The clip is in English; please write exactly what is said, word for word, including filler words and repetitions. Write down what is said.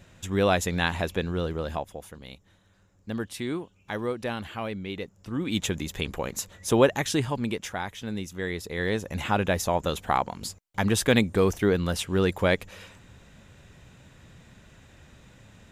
Realizing that has been really, really helpful for me. Number two, I wrote down how I made it through each of these pain points. So what actually helped me get traction in these various areas, and how did I solve those problems? I'm just going to go through and list really quick.